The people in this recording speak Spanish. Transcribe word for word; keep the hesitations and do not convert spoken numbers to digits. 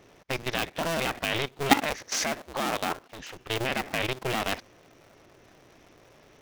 El director de la película es Seth Gordon, en su primera película de